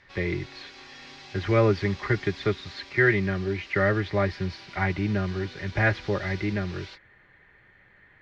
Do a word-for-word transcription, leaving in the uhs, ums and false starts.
fades, as well as encrypted social security numbers, driver's license I D numbers, and passport I D numbers.